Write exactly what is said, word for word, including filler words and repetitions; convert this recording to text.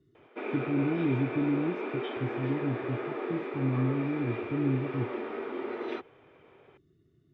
Cependant, les économistes considèrent le profit constamment moyen de promouvoir le temps.